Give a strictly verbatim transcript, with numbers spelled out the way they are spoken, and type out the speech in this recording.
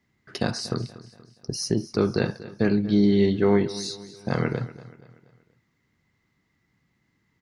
Castle, the seat of the Elguiois family.